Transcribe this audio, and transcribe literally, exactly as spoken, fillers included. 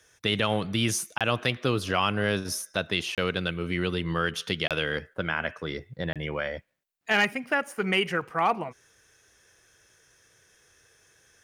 they don't these I don't think those genres that they showed in the movie really merge together thematically in any way. And I think that's the major problem.